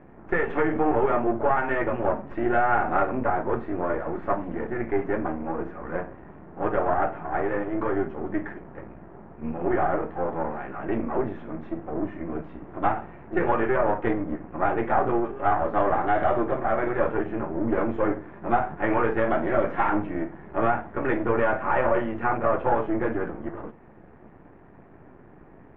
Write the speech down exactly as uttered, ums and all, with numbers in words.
即係吹風好有冇關咧？咁我唔知啦，係嘛？咁但係嗰次我係有心嘅，即係啲記者問我嘅時候咧，我就話阿太咧應該要早啲決定，唔好又喺度拖拖賴賴。你唔係好似上次補選嗰次，係嘛？即係我哋都有個經驗，係嘛？你搞到阿何秀蘭啊，搞到金泰威嗰啲又退選好樣衰，係嘛？係我哋社民連喺度撐住，係嘛？咁令到你阿太可以參加個初選，跟住去同葉劉。